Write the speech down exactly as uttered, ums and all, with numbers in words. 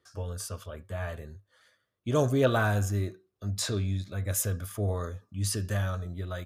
and stuff like that. And you don't realize it until you, like I said before, you sit down and you're like,